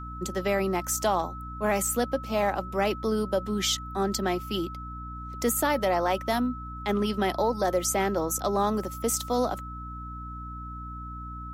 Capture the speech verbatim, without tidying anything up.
to the very next stall, where I slip a pair of bright blue babouche onto my feet, decide that I like them, and leave my old leather sandals along with a fistful of